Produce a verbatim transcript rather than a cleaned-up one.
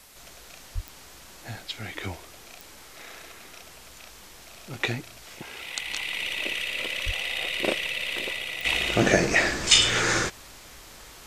Yeah, it's very cool. Okay. Okay.